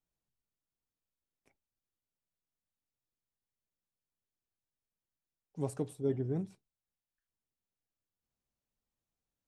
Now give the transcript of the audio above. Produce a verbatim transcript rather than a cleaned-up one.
Was glaubst du, wer gewinnt?